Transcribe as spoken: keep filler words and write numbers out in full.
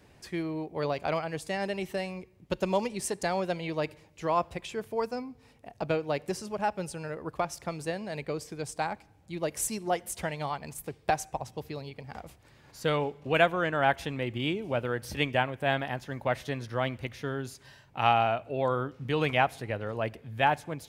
to, or like, I don't understand anything. But the moment you sit down with them and you like draw a picture for them about like, this is what happens when a request comes in and it goes through the stack, you like see lights turning on, and it's the best possible feeling you can have. So whatever interaction may be, whether it's sitting down with them, answering questions, drawing pictures, uh, or building apps together, like that's when